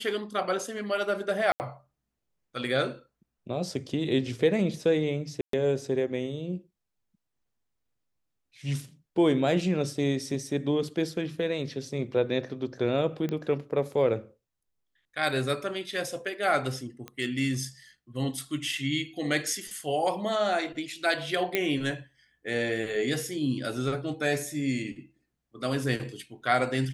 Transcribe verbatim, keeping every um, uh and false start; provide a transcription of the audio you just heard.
chega no trabalho sem memória da vida real, tá ligado? Nossa, que é diferente isso aí, hein? Seria, seria bem. dif- Pô, imagina você você ser duas pessoas diferentes, assim, pra dentro do trampo e do trampo pra fora. Cara, exatamente essa pegada, assim, porque eles vão discutir como é que se forma a identidade de alguém, né? É, e assim, às vezes acontece. Vou dar um exemplo, tipo, o cara dentro